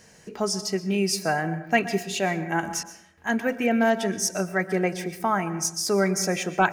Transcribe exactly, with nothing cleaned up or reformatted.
Positive news, Fern. Thank you for sharing that. And with the emergence of regulatory fines, soaring social backlash,